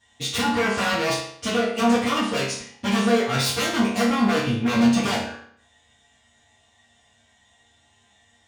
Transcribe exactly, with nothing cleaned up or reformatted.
Two co-founders to get into conflicts because they are spending every waking moment together.